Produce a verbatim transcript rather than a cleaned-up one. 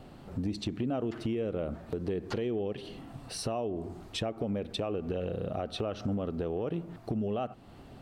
Disciplina rutieră de trei ori sau cea comercială de același număr de ori, cumulat